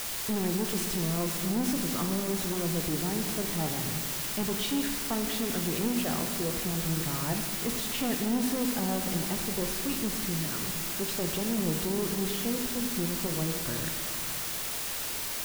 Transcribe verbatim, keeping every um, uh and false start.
In the religious tales, music is always one of the delights of heaven, and the chief function of the angels who attend on God is to chant music of ineffable sweetness to him, which they generally do in the shape of beautiful white birds.